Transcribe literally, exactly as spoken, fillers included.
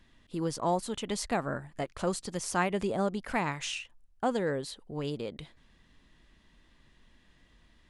He was also to discover that close to the site of the Elbe crash, others waited.